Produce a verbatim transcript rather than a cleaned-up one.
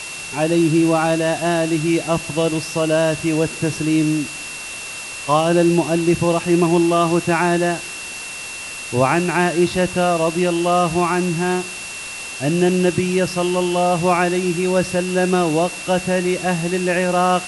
عليه وعلى آله أفضل الصلاة والتسليم. قال المؤلف رحمه الله تعالى: وعن عائشة رضي الله عنها أن النبي صلى الله عليه وسلم وقت لأهل العراق